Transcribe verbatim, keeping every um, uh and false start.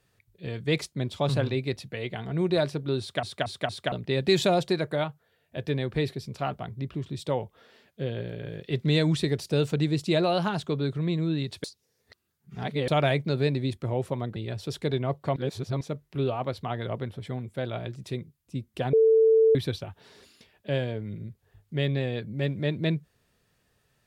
øh, vækst, men trods alt ikke tilbagegang. Og nu er det altså blevet skabt, skabt, skabt, skabt om det. Og det er jo så også det, der gør, at den europæiske centralbank lige pludselig står øh, et mere usikkert sted, fordi hvis de allerede har skubbet økonomien ud i et spids, nej, så er der ikke nødvendigvis behov for mange mere. Så skal det nok komme lidt, så, så bløder arbejdsmarkedet op, inflationen falder, og alle de ting, de gerne løser sig. Øhm, men, øh, men, men, men